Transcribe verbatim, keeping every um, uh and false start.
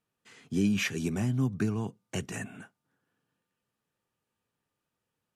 Jejíž jméno bylo Eden.